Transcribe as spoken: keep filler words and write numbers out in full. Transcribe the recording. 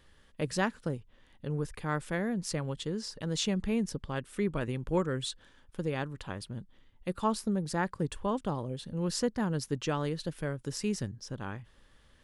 Exactly, and with car fare and sandwiches and the champagne supplied free by the importers for the advertisement, it cost them exactly twelve dollars and was set down as the jolliest affair of the season, said I.